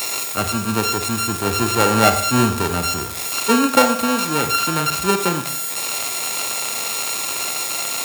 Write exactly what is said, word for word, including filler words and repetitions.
ar fi bine să fiți și trăsiți la una sfântă natură. În concluzie, stimați prieteni,